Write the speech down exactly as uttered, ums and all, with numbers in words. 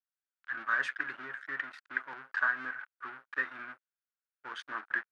Ein Beispiel hierfür ist die Oldtimer-Route in Osnabrück.